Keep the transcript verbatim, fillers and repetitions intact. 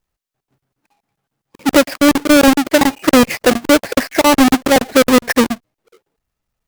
This was the exact place the book's astronomy observatory.